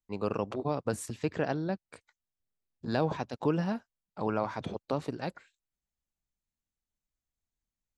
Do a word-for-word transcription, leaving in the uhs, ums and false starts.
نجربوها، بس الفكرة قالك لو هتاكلها او لو هتحطها في الاكل